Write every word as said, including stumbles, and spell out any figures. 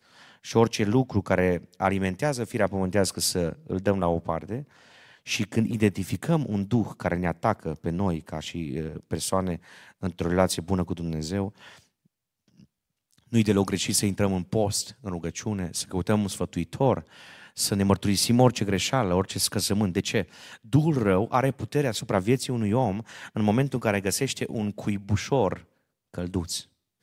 și orice lucru care alimentează firea pământească să îl dăm la o parte. Și când identificăm un duh care ne atacă pe noi ca și persoane într-o relație bună cu Dumnezeu, nu-i deloc greșit să intrăm în post, în rugăciune, să căutăm un sfătuitor, să ne mărturisim orice greșeală, orice scăzământ. De ce? Duhul rău are putere asupra vieții unui om în momentul în care găsește un cuibușor călduț.